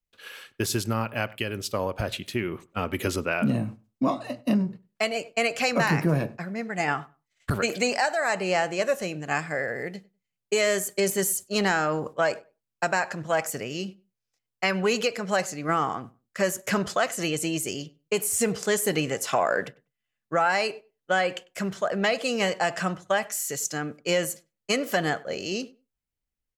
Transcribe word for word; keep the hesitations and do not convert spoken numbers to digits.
This is not apt-get install Apache two uh, because of that. Yeah. Well, and and it and it came okay, back. Go ahead. I remember now. Perfect. The, the other idea, the other theme that I heard is is this, you know, like about complexity, and we get complexity wrong because complexity is easy. It's simplicity that's hard, right? Like compl- making a, a complex system is infinitely